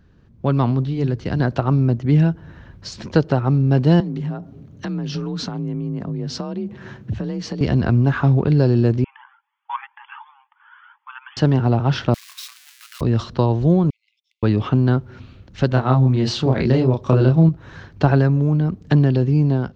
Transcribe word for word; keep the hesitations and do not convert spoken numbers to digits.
والمعمودية التي أنا أتعمد بها ستتعمدان بها، أما الجلوس عن يميني أو يساري فليس لي أن أمنحه إلا للذين أعد لهم. ولما سمع على عشرة بدأوا يختاضون ويوحنا، فدعاهم يسوع إليه وقال لهم: تعلمون أن الذين